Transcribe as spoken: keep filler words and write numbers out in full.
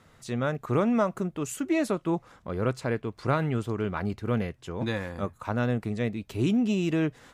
하지만 그런 만큼 또 수비에서도 여러 차례 또 불안 요소를 많이 드러냈죠. 네. 가나는 굉장히 개인기를